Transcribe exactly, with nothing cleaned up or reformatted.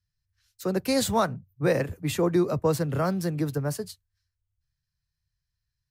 So in the case one, where we showed you a person runs and gives the message,